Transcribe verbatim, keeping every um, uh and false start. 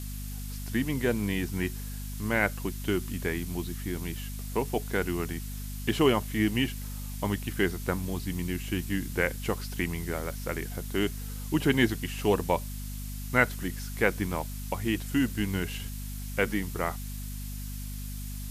streamingen nézni, mert hogy több idei mozifilm is fel fog kerülni, és olyan film is, ami kifejezetten mozi minőségű, de csak streamingen lesz elérhető. Úgyhogy nézzük is sorba. Netflix, keddi nap, A hét főbűnös, Edinburgh.